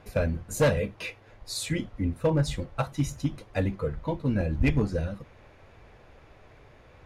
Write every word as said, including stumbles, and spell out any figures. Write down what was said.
Stéphane Zaech suit une formation artistique à l'École cantonale des beaux-arts.